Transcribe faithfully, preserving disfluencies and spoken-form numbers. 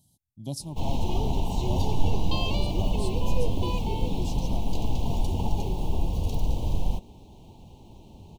That's no problem.